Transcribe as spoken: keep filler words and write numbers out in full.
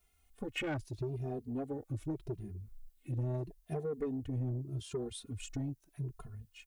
For chastity had never afflicted him. It had ever been to him a source of strength and courage.